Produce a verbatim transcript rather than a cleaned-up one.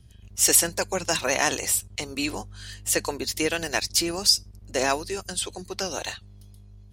Sesenta cuerdas reales, en vivo, se convirtieron en archivos de audio en su computadora.